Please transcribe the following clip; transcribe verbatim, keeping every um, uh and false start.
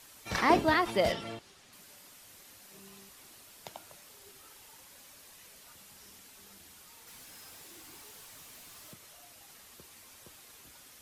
Eyeglasses.